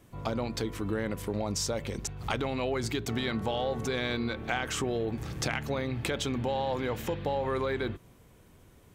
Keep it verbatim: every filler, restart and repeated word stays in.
I don't take for granted for one second. I don't always get to be involved in actual tackling, catching the ball, you know, football related.